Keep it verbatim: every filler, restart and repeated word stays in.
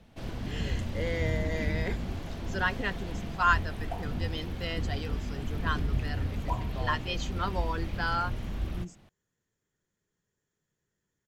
E sono anche un attimo stufata perché ovviamente, cioè, io lo sto giocando per la decima volta.